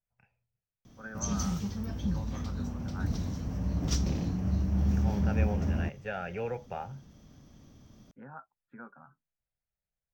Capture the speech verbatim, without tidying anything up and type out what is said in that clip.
これは日本の食べ物じゃない。日本食べ物じゃない。じゃあヨーロッパ？いや、違うかな。